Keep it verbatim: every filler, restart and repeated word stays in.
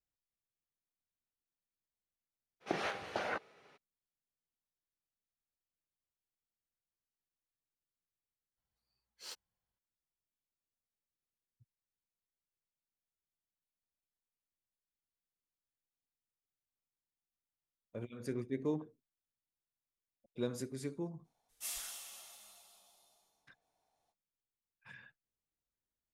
افلام سيكو سيكو. افلام سيكو سيكو.